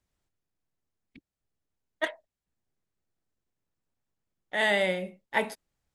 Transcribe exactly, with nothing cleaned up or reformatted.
É, aqui